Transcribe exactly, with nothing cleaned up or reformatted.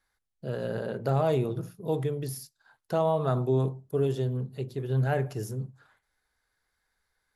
e, daha iyi olur. O gün biz tamamen bu projenin ekibinin herkesin